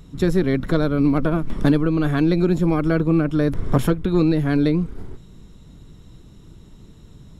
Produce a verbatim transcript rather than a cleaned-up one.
వచ్చేసి red colour అనమాట. And ఇప్పుడు మన హ్యాండ్లింగ్ గురించి మాట్లాడుకున్నట్లయితే పర్ఫెక్ట్గా ఉంది హ్యాండ్లింగ్.